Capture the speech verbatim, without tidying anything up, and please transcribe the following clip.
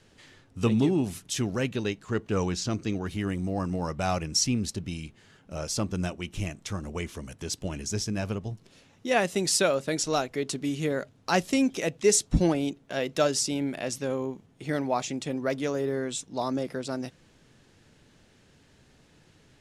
The Thank move you. to regulate crypto is something we're hearing more and more about, and seems to be uh, something that we can't turn away from at this point. Is this inevitable? Yeah, I think so. Thanks a lot. Great to be here. I think at this point, uh, it does seem as though here in Washington, regulators, lawmakers on the